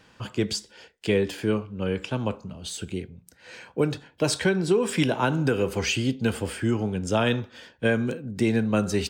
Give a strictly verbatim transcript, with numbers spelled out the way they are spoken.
gibst, Geld für neue Klamotten auszugeben. Und das können so viele andere verschiedene Verführungen sein, ähm, denen man sich